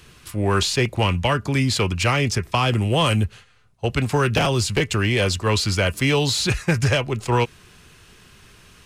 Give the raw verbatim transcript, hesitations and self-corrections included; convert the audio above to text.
for Saquon Barkley. So the Giants at five and one, hoping for a Dallas victory. As gross as that feels, that would throw